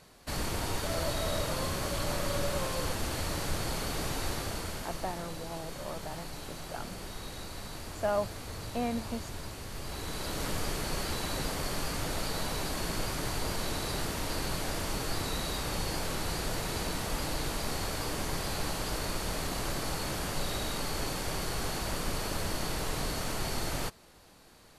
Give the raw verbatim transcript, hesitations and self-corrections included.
a better world or a better system. So in his